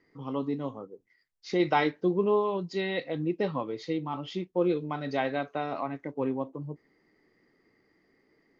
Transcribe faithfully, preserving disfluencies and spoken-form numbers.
ভালো দিনও হবে। সেই দায়িত্বগুলো যে এ নিতে হবে সেই মানসিক পরি মানে জায়গাটা অনেকটা পরিবর্তন হত